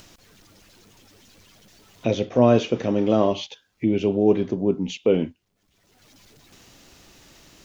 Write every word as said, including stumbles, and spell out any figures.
As a prize for coming last, he was awarded the wooden spoon.